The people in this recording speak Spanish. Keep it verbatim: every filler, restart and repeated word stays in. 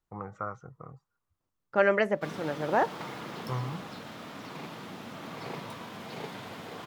Comenzás entonces. Con nombres de personas, ¿verdad? Ujú.